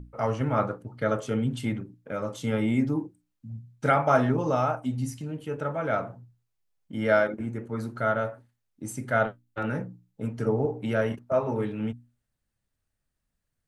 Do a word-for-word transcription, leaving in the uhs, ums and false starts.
algemada, porque ela tinha mentido. Ela tinha ido, trabalhou lá e disse que não tinha trabalhado. E aí depois o cara, esse cara, né, entrou e aí falou, ele não